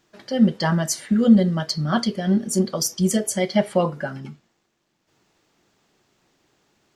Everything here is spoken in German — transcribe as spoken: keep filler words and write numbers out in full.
Kontakte mit damals führenden Mathematikern sind aus dieser Zeit hervorgegangen.